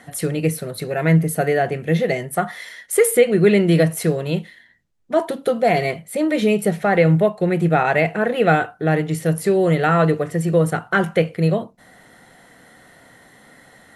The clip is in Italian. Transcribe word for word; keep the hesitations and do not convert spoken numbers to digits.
che sono sicuramente state date in precedenza, se segui quelle indicazioni va tutto bene. Se invece inizi a fare un po' come ti pare, arriva la registrazione, l'audio, qualsiasi cosa al tecnico.